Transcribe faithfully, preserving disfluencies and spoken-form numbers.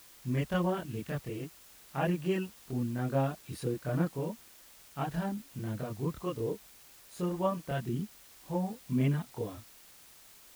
ᱢᱮᱛᱟᱣᱟᱜ ᱞᱮᱠᱟᱛᱮ ᱟᱨᱮᱜᱮᱞ ᱯᱩᱱ ᱱᱟᱜᱟ ᱤᱥᱚᱭ ᱠᱟᱱᱟ ᱠᱚ᱾ ᱟᱫᱷᱟᱱ ᱱᱟᱜᱟ ᱜᱩᱴ ᱠᱚᱫᱚ ᱥᱚᱨᱣᱟᱢ ᱛᱟᱸᱫᱤ ᱦᱚᱸ ᱢᱮᱱᱟᱜ ᱠᱚᱣᱟ᱾